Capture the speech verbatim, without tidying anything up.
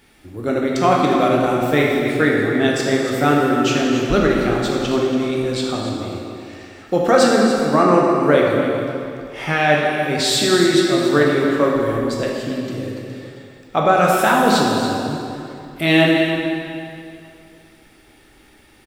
We're going to be talking about it on Faith and Freedom. I'm Matt Staver, founder and chairman of Liberty Counsel. Joining me is Hamid. Well, President Ronald Reagan had a series of radio programs that he did, about a thousand of them, and